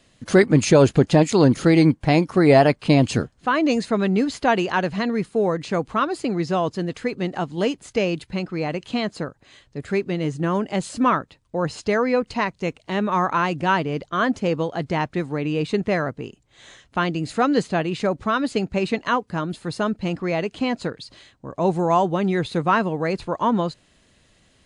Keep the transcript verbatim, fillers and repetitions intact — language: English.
Treatment shows potential in treating pancreatic cancer. Findings from a new study out of Henry Ford show promising results in the treatment of late-stage pancreatic cancer. The treatment is known as SMART, or stereotactic M R I-guided on-table adaptive radiation therapy. Findings from the study show promising patient outcomes for some pancreatic cancers, where overall one-year survival rates were almost